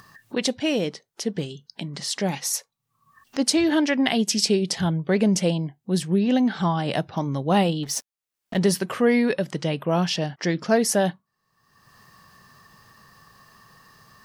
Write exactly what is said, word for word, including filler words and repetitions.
which appeared to be in distress. The two hundred eighty-two ton brigantine was reeling high upon the waves, and as the crew of the Dei Gratia drew closer,